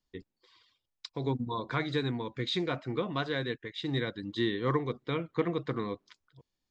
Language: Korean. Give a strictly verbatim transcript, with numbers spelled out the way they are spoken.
혹은 뭐 가기 전에 뭐 백신 같은 거 맞아야 될 백신이라든지 이런 것들 그런 것들은 어-